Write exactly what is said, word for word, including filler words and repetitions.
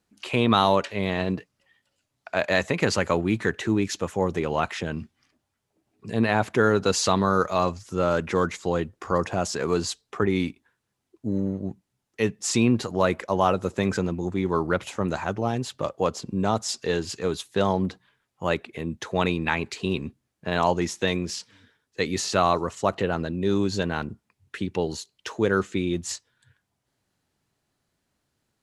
came out, and I, I think it's like a week or two weeks before the election. And after the summer of the George Floyd protests, it was pretty, it seemed like a lot of the things in the movie were ripped from the headlines. But what's nuts is it was filmed like in twenty nineteen, and all these things that you saw reflected on the news and on people's Twitter feeds